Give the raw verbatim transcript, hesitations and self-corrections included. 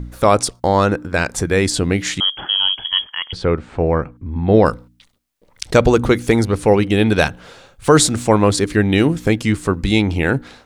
thoughts on that today. So make sure you episode for more. A couple of quick things before we get into that. First and foremost, if you're new, thank you for being here.